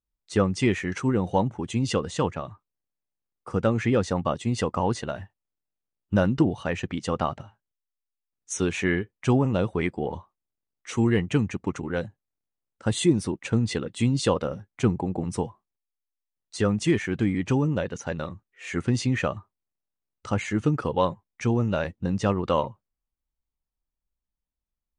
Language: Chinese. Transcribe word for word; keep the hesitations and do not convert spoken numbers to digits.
蒋介石出任黄埔军校的校长，可当时要想把军校搞起来，难度还是比较大的。此时周恩来回国，出任政治部主任，他迅速撑起了军校的政工工作。蒋介石对于周恩来的才能十分欣赏，他十分渴望周恩来能加入到